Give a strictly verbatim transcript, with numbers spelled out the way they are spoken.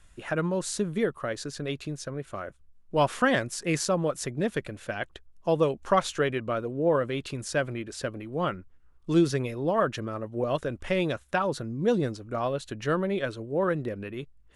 had a most severe crisis in eighteen seventy-five. While France, a somewhat significant fact, although prostrated by the War of eighteen seventy to seventy-one, losing a large amount of wealth and paying a thousand millions of dollars to Germany as a war indemnity,